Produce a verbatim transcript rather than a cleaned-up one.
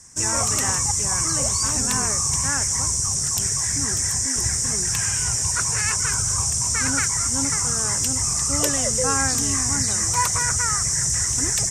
Ja, bedankt. Ja. Maar, daar, wat? Nou, nou, nou, nou, nou, nou, nou, nou, nou, nou, nou, nou, nou, nou, nou, nou, nou, nou, nou, nou, nou, nou, nou, nou, nou, nou, nou, nou, nou,